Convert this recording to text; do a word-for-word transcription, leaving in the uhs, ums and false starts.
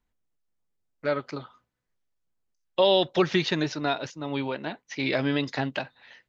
Claro, claro. Oh, Pulp Fiction es una, es una muy buena. Sí, a mí me encanta.